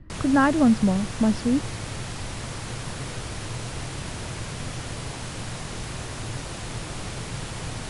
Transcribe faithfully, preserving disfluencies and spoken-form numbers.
Good night once more, my sweet.